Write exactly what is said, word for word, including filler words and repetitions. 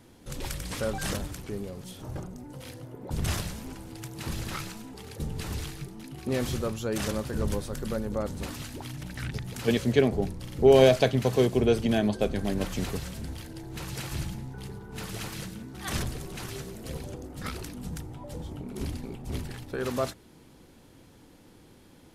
serce, pieniądz. Nie wiem, czy dobrze idę na tego bossa, chyba nie bardzo. To nie w tym kierunku. O, ja w takim pokoju, kurde, zginąłem ostatnio w moim odcinku. Tej robaczki